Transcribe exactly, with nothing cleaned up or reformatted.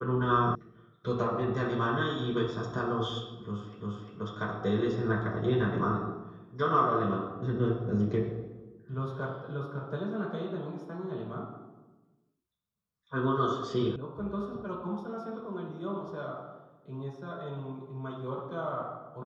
con una totalmente alemana y ves hasta los, los, los, los carteles en la calle en alemán. Yo no hablo alemán, así que Los cart- los carteles en la calle también están en alemán. algunos Qué sí. loco, entonces, pero ¿cómo están haciendo con el idioma? O sea, en esa, en, en Mallorca.